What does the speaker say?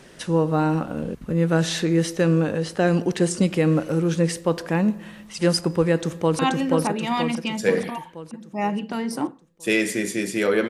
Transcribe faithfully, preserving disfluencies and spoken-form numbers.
słowa, ponieważ jestem stałym uczestnikiem różnych spotkań Związku Powiatów Polskich. ¿Lo sabían en el tiempo? ¿Fue agito eso? Sí, sí, sí, sí, obviamente.